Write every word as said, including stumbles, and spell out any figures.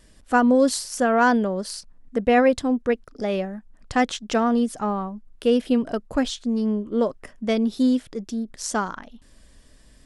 Vamos Serranos, the baritone bricklayer, touched Johnny's arm, gave him a questioning look, then heaved a deep sigh.